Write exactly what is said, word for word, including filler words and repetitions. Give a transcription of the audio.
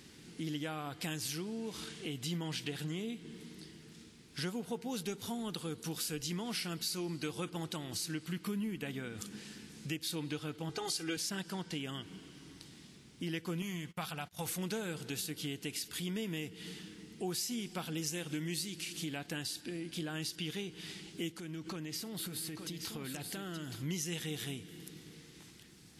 Il y a quinze jours et dimanche dernier, je vous propose de prendre pour ce dimanche un psaume de repentance, le plus connu d'ailleurs, des psaumes de repentance, le cinquante et un. Il est connu par la profondeur de ce qui est exprimé, mais aussi par les airs de musique qu'il a, qu'il a inspirés et que nous connaissons sous ce titre latin « Miserere ».